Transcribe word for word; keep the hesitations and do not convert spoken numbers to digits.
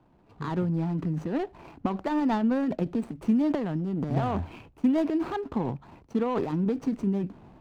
아로니아 한 큰술, 먹다가 남은 에티스 진액을 넣는데요. 네. 진액은 한 포, 주로 양배추 진액